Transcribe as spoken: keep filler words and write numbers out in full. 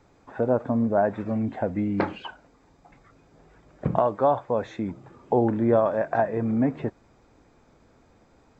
مغفرة و اجر کبیر. آگاه باشید اولیاء ائمه که